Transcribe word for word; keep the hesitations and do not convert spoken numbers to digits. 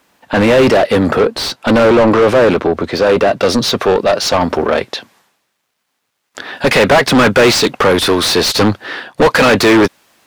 and the A D A T inputs are no longer available because A D A T doesn't support that sample rate. Okay, back to my basic Pro Tools system. What can I do with